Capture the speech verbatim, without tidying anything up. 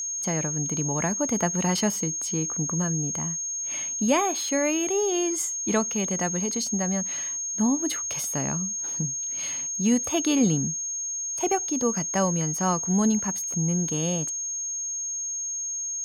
자, 여러분들이 뭐라고 대답을 하셨을지 궁금합니다. Yeah, sure it is. 이렇게 대답을 해주신다면 너무 좋겠어요. 유태길님, 새벽기도 갔다 오면서 굿모닝 팝스 듣는 게